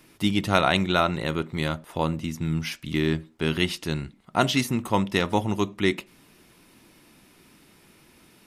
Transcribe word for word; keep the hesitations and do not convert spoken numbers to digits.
digital eingeladen. Er wird mir von diesem Spiel berichten. Anschließend kommt der Wochenrückblick.